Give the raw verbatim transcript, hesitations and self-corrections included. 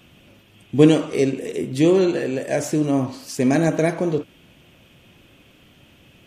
Bueno, el, yo hace unas semanas atrás, cuando